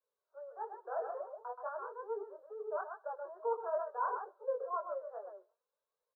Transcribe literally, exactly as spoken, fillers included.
सुंदर दर्द अचानक भेल वृद्धि सँ कतेको कर्जदार विचलित भ गेल छथि।